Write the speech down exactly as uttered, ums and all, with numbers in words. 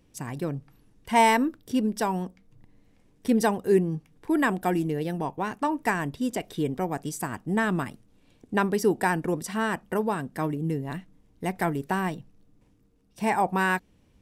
ษายนแถมคิมจองคิมจองอึนผู้นำเกาหลีเหนือยังบอกว่าต้องการที่จะเขียนประวัติศาสตร์หน้าใหม่นำไปสู่การรวมชาติระหว่างเกาหลีเหนือและเกาหลีใต้แค่ออกมา